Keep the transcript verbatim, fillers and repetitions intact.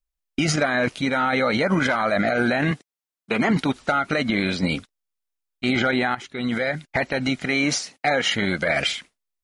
Izrael királya Jeruzsálem ellen, de nem tudták legyőzni. Ézsaiás könyve, hetedik rész, első vers.